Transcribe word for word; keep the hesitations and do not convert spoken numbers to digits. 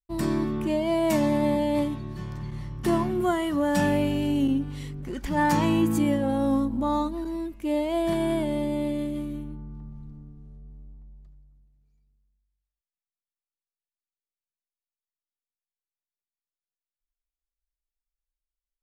kề đông vơi vơi cứ thái chiều bóng kề.